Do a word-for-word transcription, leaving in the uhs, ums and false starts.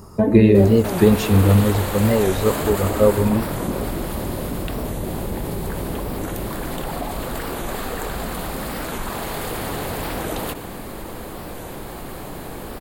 ubwe yifite inshingano zikomeye zo kubaka ubumwe